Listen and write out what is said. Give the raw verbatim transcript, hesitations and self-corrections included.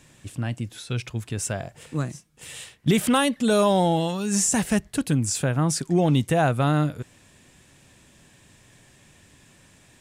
Les fenêtres et tout ça, je trouve que ça... Ouais. Les fenêtres, là, on... ça fait toute une différence. Où on était avant...